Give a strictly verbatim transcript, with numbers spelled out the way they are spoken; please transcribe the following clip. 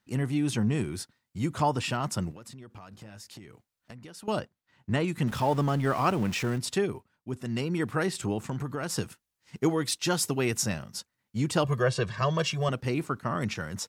Interviews or news, you call the shots on what's in your podcast queue. And guess what? Now you can call them on your auto insurance too, with the Name Your Price tool from Progressive. It works just the way it sounds. You tell Progressive how much you want to pay for car insurance,